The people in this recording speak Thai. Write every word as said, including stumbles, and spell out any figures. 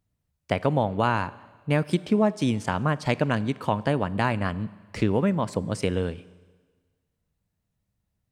แต่ก็มองว่าแนวคิดที่ว่าจีนสามารถใช้กำลังยึดครองไต้หวันได้นั้นถือว่าไม่เหมาะสมเอาเสียเลย